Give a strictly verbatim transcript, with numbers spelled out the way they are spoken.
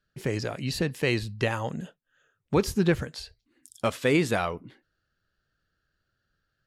phase out. You said phase down. What's the difference? A phase out